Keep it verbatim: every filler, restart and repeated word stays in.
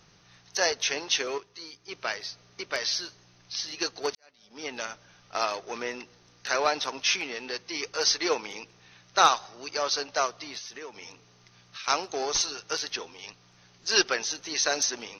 在全球第一百一百四十一个国家里面呢，呃，我们台湾从去年的第二十六名大幅跃升到第十六名，韩国是二十九名，日本是第三十名，